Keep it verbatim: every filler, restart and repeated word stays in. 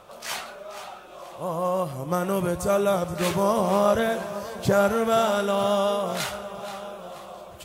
آه منو به طلب دوباره کربلا